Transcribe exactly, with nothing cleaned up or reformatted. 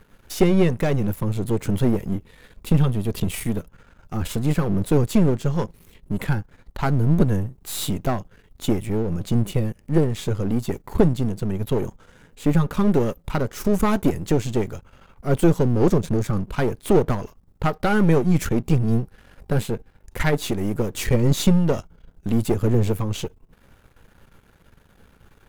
鲜艳概念的方式做纯粹演绎，听上去就挺虚的啊。实际上我们最后进入之后，你看它能不能起到解决我们今天认识和理解困境的这么一个作用。实际上康德他的出发点就是这个，而最后某种程度上他也做到了。他当然没有一锤定音，但是开启了一个全新的理解和认识方式。